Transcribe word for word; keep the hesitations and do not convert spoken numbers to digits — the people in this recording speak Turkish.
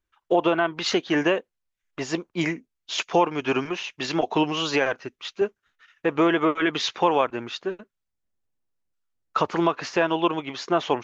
O dönem bir şekilde bizim il spor müdürümüz bizim okulumuzu ziyaret etmişti. Ve böyle böyle bir spor var demişti. Katılmak isteyen olur mu gibisinden sormuş.